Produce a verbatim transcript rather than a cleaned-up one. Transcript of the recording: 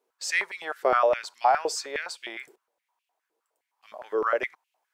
saving your file as MilesCSV. I'm overwriting